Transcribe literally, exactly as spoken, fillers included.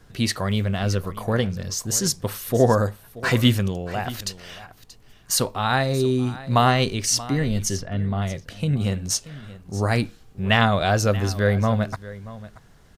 Peace Corps, and even as of recording this, this is before I've even left. So I, my experiences and my opinions right now, as of this very moment,